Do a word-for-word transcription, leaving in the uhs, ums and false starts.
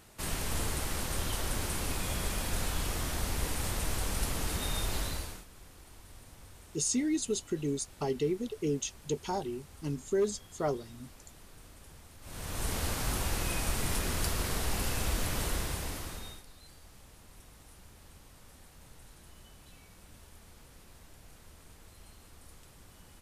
The series was produced by David H. DePatie and Friz Freleng.